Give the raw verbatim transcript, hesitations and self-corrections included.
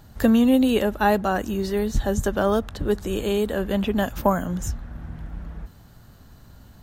Community of iBot users has developed with the aid of Internet forums.